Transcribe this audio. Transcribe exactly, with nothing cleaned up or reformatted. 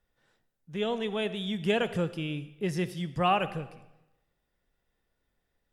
The only way that you get a cookie is if you brought a cookie.